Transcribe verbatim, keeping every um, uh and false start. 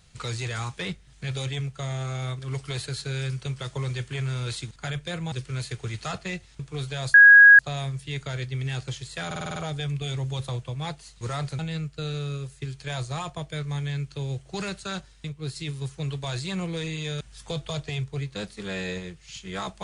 încălzirea apei. Ne dorim ca lucrurile să se întâmple acolo în deplină securitate, care permă deplină securitate. În plus de asta, în fiecare dimineață și seară avem doi roboți automați, permanent filtrează apa, permanent o curăță, inclusiv fundul bazinului, scot toate impuritățile și apa